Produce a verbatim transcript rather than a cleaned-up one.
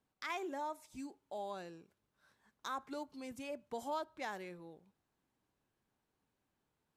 I love you all. आप लोग मुझे बहुत प्यारे हो.